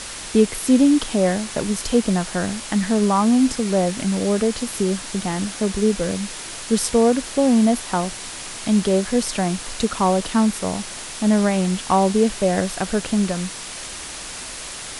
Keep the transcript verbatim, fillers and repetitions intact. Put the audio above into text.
The exceeding care that was taken of her, and her longing to live in order to see again her Bluebird, restored Florina's health, and gave her strength to call a council and arrange all the affairs of her kingdom.